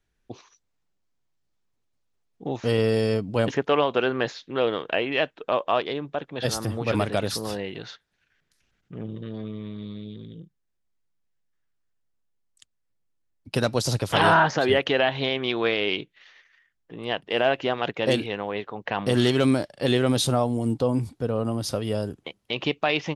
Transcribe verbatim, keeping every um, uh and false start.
Uf, uf. Eh, voy a- Es que todos los autores me... s- No, no, hay, a- a- hay un par que me suenan este, voy a mucho, no sé si marcar es uno este. de ellos. Mm, ¿Qué te apuestas a que fallo? Ah, Sí. sabía que era Hemingway. Tenía, era la que iba a marcar y El, dije, no voy a ir con el Camus. libro me, el libro me sonaba un montón, pero no me sabía el... ¿En qué país se